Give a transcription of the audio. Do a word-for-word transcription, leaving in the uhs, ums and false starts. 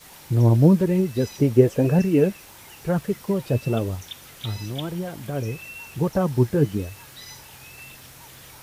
ᱱᱚᱣᱟ ᱢᱩᱫᱽᱨᱮ ᱡᱟᱹᱥᱛᱤ ᱜᱮ ᱥᱟᱸᱜᱷᱟᱨᱤᱭᱟᱹ ᱴᱨᱟᱯᱷᱤᱠ ᱠᱚ ᱪᱟᱪᱞᱟᱣᱟ ᱟᱨ ᱱᱚᱣᱟ ᱨᱮᱭᱟᱜ ᱫᱟᱲᱮ ᱜᱚᱴᱟ ᱵᱩᱴᱟᱹ ᱜᱮᱭᱟ।